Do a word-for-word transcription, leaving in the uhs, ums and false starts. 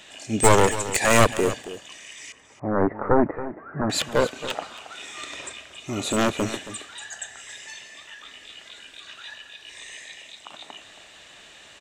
Got a kayak here. All these creeks in a spot. Nice and open.